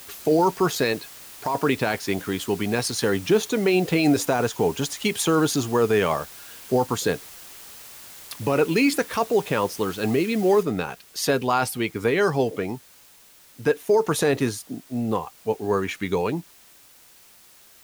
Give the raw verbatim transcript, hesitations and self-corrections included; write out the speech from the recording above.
four percent property tax increase will be necessary just to maintain the status quo, just to keep services where they are, four percent. But at least a couple councillors, and maybe more than that, said last week they are hoping that four percent is not where we should be going.